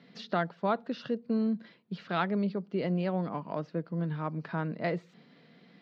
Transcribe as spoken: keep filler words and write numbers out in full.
stark fortgeschritten. Ich frage mich, ob die Ernährung auch Auswirkungen haben kann. Er ist